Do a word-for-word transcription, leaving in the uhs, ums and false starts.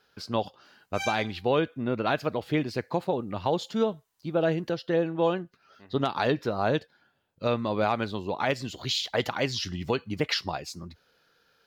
ist noch, was wir eigentlich wollten. Ne? Das Einzige, was noch fehlt, ist der Koffer und eine Haustür, die wir dahinter stellen wollen. Mhm. So eine alte halt. Ähm, aber wir haben jetzt noch so Eisen, so richtig alte Eisenstühle, die wollten die wegschmeißen. Und